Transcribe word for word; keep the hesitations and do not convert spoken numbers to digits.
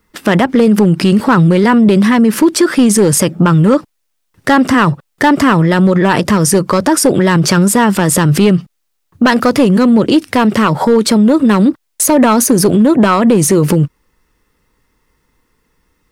và đắp lên vùng kín khoảng mười lăm đến hai mươi phút trước khi rửa sạch bằng nước. Cam thảo. Cam thảo là một loại thảo dược có tác dụng làm trắng da và giảm viêm. Bạn có thể ngâm một ít cam thảo khô trong nước nóng, sau đó sử dụng nước đó để rửa vùng.